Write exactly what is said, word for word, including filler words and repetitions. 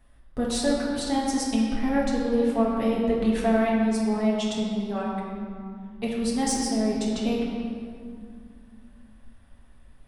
but circumstances imperatively forbade the deferring his voyage to New York. It was necessary to take me.